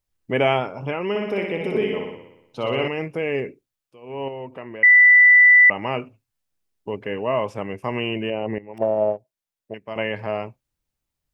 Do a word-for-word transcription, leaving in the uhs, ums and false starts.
Mira, realmente, ¿qué te digo? O sea, obviamente todo cambiaría para mal, porque, wow, o sea, mi familia, mi mamá, mi pareja.